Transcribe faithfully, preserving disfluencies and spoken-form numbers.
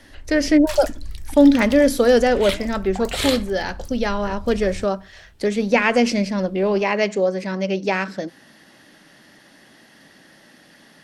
就是身上的风团，就是所有在我身上，比如说裤子啊、裤腰啊，或者说就是压在身上的，比如我压在桌子上那个压痕。